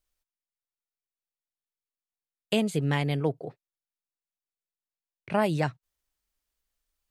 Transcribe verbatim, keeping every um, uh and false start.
Ensimmäinen luku. Raija.